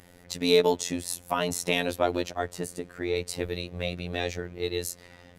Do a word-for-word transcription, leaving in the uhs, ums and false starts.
to be able to find standards by which artistic creativity may be measured. It is